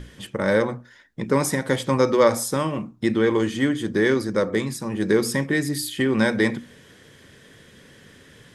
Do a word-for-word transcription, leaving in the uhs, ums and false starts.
para ela. Então, assim, a questão da doação e do elogio de Deus e da bênção de Deus sempre existiu, né, dentro